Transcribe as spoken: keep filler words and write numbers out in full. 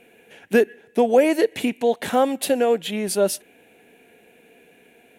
that the way that people come to know Jesus